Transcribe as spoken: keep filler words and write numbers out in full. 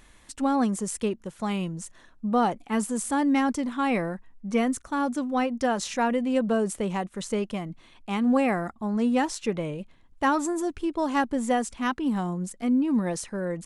dwellings escaped the flames, but as the sun mounted higher, dense clouds of white dust shrouded the abodes they had forsaken, and where, only yesterday, thousands of people had possessed happy homes and numerous herds.